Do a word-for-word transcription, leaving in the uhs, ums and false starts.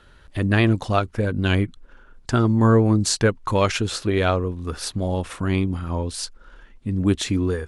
At nine o'clock that night, Tom Merwin stepped cautiously out of the small frame house in which he lived.